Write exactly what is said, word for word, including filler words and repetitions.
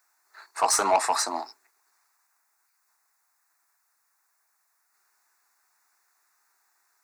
Forcément, forcément.